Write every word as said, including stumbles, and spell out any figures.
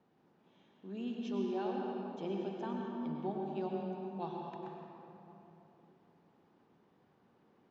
Wee Cho Yaw, Jennifer Tham, and Bong Hiong Hwa.